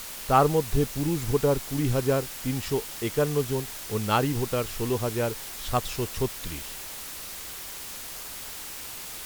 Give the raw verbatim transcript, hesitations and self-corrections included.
তার মধ্যে পুরুষ ভোটার কুড়ি হাজার তিনশো একান্ন জন ও নারী ভোটার ষোল হাজার সাতশো ছত্রিশ